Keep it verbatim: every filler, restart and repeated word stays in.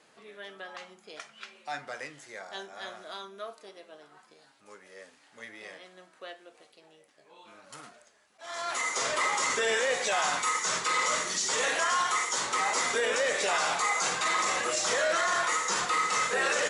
Vivo en Valencia. Ah, en Valencia. Al, ah. al, al norte de Valencia. Muy bien, muy bien. En un pueblo pequeñito. Uh-huh. Derecha. Izquierda. Derecha. Izquierda. Derecha.